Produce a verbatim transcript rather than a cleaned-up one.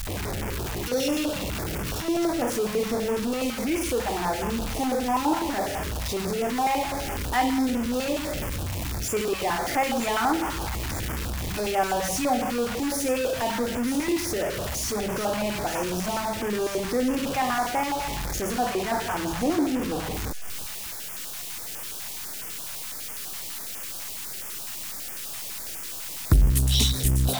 Et pour la société reliée jusqu'à la vie courante, je dirais, aligner, c'est déjà très bien. Et euh, si on peut pousser un peu plus, si on connaît par exemple le demi-karaté, ce sera déjà un bon niveau.